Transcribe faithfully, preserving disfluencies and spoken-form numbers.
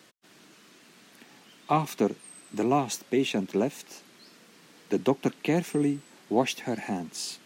After the last patient left, the doctor carefully washed her hands.